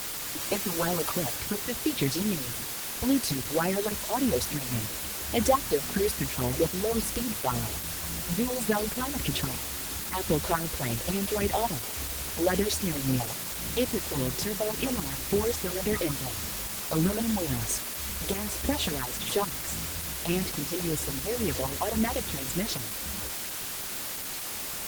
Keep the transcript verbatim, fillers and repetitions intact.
If well equipped with the features you need, Bluetooth wireless audio streaming, adaptive cruise control with low speed follow, dual zone climate control, Apple CarPlay and Android Auto, leather steering wheel, Intercooled turbo inline four-cylinder engine, aluminum wheels, gas pressurized shocks, and continuously variable automatic transmission.